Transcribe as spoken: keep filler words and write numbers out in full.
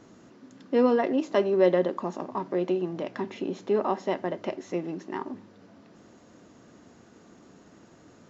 We will likely study whether the cost of operating in that country is still offset by the tax savings now.